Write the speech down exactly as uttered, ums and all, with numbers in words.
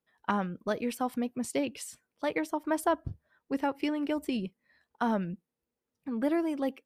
Um, let yourself make mistakes. Let yourself mess up without feeling guilty. Um, and literally, like,